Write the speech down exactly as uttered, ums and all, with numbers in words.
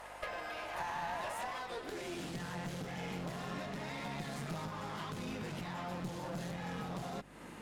Let's have a great night on the dance floor. I'll be the cowboy.